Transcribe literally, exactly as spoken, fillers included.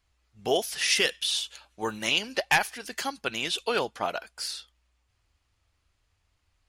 Both ships were named after the company's oil products.